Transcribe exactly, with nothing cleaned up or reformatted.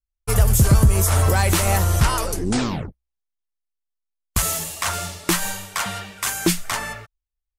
Them shroomies right there. Oh.